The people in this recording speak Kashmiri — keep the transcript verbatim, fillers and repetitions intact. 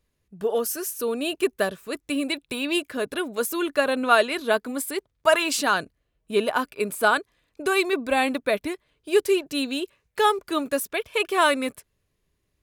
بہٕ اوسُس سونی کہ طرفہٕ تہنٛدِ ٹی وی خٲطرٕ وصوٗل کرن والہِ رقمہٕ سۭتۍ پریشان ییٚلہ اکھ انسان دوٚیمہ برانڈٕ پیٹھٕ یُتھُے ٹی وی کم قۭمتس پیٹھ ہیٚکہ ہا أنتھ۔